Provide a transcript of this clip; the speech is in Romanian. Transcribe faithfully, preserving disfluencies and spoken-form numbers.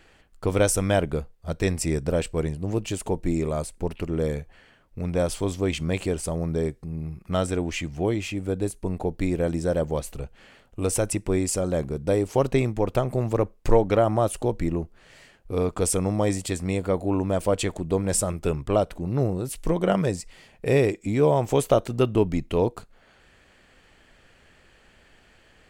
că vrea să meargă. Atenție, dragi părinți, nu vă duceți copiii la sporturile unde ați fost voi șmecheri sau unde n-ați reușit voi și vedeți până copiii realizarea voastră. Lăsați-i pe ei să aleagă. Dar e foarte important cum vă programați copilul. Că să nu mai ziceți mie că acum lumea face cu domne s-a întâmplat cu... Nu, îți programezi. E, eu am fost atât de dobitoc